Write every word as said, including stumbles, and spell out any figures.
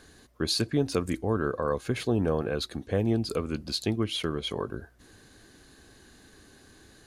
Recipients of the Order are officially known as Companions of the Distinguished Service Order.